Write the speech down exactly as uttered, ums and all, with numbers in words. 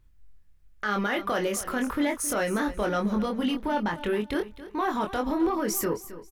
আমাৰ কলেজখন খোলাত ছয় মাহ পলম হ'ব বুলি পোৱা বাতৰিটোত মই হতভম্ব হৈছোঁ।